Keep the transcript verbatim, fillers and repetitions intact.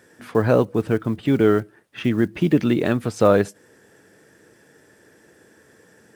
for help with her computer, she repeatedly emphasized